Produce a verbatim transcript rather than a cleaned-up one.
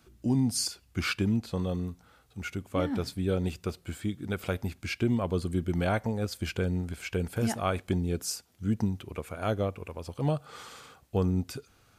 uns bestimmt, sondern so ein Stück weit, ja. dass wir nicht das Befehl, vielleicht nicht bestimmen, aber so wir bemerken es, wir stellen, wir stellen fest, ja. ah, ich bin jetzt wütend oder verärgert oder was auch immer. Und